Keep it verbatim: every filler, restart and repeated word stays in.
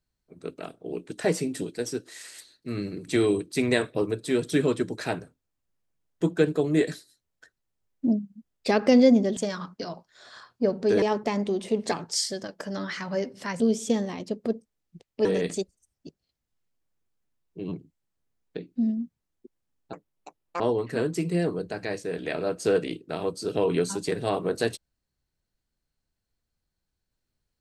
对吧？我不太清楚，但是嗯，就尽量我们就最后就不看了，不跟攻略。嗯，只要跟着你的线有有不要单独去找吃的，可能还会发路线来，就不不能记。嗯，对，嗯。然后我们可能今天我们大概是聊到这里，然后之后有时间的话我们再。